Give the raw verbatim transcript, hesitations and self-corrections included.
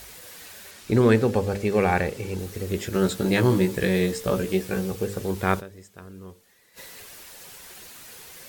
In un momento un po' particolare, è inutile che ce lo nascondiamo, mentre sto registrando questa puntata si stanno